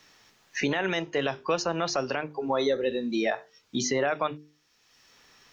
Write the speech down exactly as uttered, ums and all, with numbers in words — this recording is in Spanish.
Finalmente las cosas no saldrán como ella pretendía, y será contra